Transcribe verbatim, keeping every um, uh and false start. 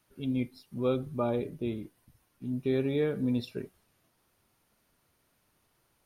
in its work by the Interior Ministry.